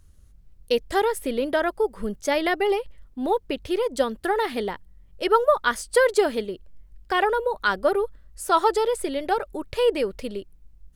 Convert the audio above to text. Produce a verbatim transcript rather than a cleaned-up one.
ଏଥର ସିଲିଣ୍ଡରକୁ ଘୁଞ୍ଚାଇଲା ବେଳେ ମୋ ପିଠିରେ ଯନ୍ତ୍ରଣା ହେଲା ଏବଂ ମୁଁ ଆଶ୍ଚର୍ଯ୍ୟ ହେଲି, କାରଣ ମୁଁ ଆଗରୁ ସହଜରେ ସିଲିଣ୍ଡର୍ ଉଠେଇ ଦେଉଥିଲି।